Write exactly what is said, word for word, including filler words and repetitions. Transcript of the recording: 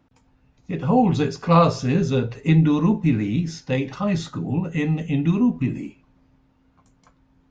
It holds its classes at Indurupalli State High School in Indurupalli.